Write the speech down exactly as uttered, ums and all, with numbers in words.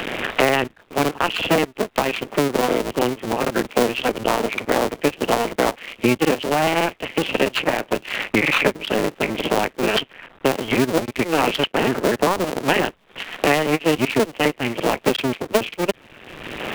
And when I said the price of crude oil was going from one hundred forty-seven dollars a barrel to fifty dollars a barrel, he just laughed and said, Chapman, you shouldn't say things like this. You recognize this man, a very prominent man. And he said, you shouldn't say things like this. This would